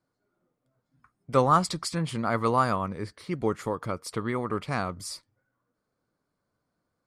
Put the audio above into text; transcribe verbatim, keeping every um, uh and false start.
The last extension I rely on is keyboard shortcuts to reorder tabs.